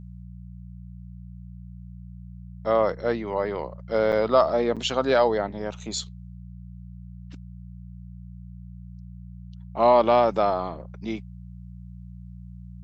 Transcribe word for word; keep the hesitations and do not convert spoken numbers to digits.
اه ايوه ايوه آه لا هي مش غالية قوي يعني، هي رخيصة. اه لا ده دي